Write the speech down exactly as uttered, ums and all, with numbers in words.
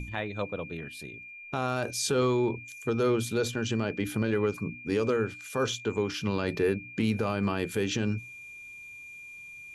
how you hope it'll be received? Uh, so for those listeners who might be familiar with the other first devotional I did, Be Thou My Vision,